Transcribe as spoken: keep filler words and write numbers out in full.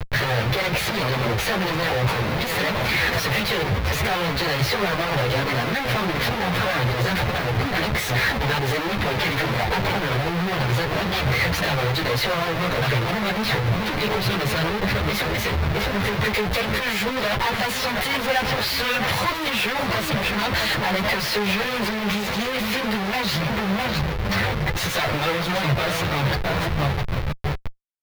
Galaxy or somewhere else, ce futur Star Wars Jedi sur la barre va garder la même forme fondamentale des affrontements complexes vers des ennemis pour lesquels il faudra apprendre le mouvement des attaques. Star Wars Jedi sur la barre va faire vraiment avis sur toutes les consoles de salon et sur P C. Et ça ne fait plus que quelques jours à patienter. Voilà pour ce premier jeu, on passe simplement avec ce jeu, vous me disiez, fait de magie, de magie. C'est ça, malheureusement, on passe un